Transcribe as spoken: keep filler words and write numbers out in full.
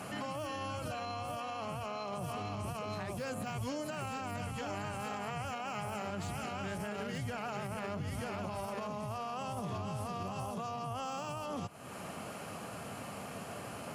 مولا اگه زبونم گشت بهت میگم بابا